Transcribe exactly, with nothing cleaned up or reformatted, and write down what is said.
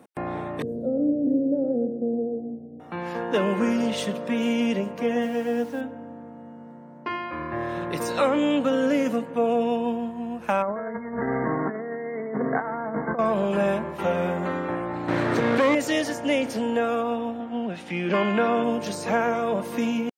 Then we should be together. It's unbelievable how I fall ever. The basis just need to know. If you don't know just how I feel.